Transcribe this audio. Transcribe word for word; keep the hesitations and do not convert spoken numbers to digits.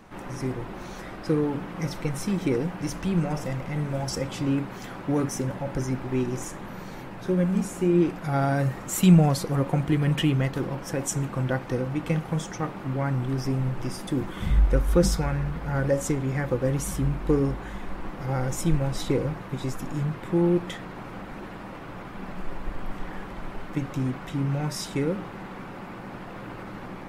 zero. So as you can see here, this P MOS and N MOS actually works in opposite ways. So when we say uh, C MOS or a complementary metal oxide semiconductor, we can construct one using these two. The first one, uh, let's say we have a very simple uh, C MOS here, which is the input with the P MOS here,